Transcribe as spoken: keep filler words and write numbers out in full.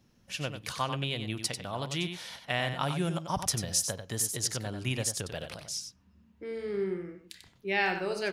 of economy and new technology? And are you an optimist that this is going to lead us to a better place? Mm, yeah, those are